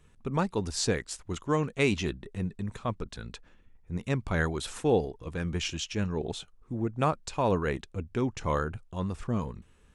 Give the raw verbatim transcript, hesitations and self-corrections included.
But Michael the Sixth was grown aged and incompetent, and the empire was full of ambitious generals who would not tolerate a dotard on the throne.